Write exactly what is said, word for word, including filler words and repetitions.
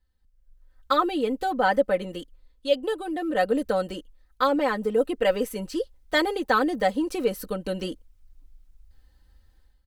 ఆమె ఎంతో బాధపడింది. యజ్ఞగుండం రగులుతోంది. ఆమె అందులోకి ప్రవేశించి, తనని తాను దహించి వేసుకుంటుంది.